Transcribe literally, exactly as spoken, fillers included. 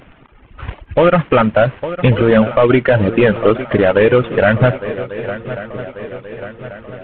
Otras plantas incluyen fábricas de piensos, criaderos, granjas